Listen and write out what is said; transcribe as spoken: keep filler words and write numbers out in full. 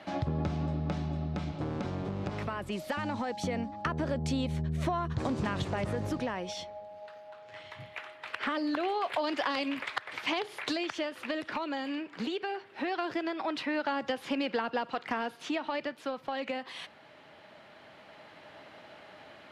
Quasi Sahnehäubchen, Aperitif, Vor- und Nachspeise zugleich. Hallo und ein festliches Willkommen, liebe Hörerinnen und Hörer des Himmelblabla Podcasts, hier heute zur Folge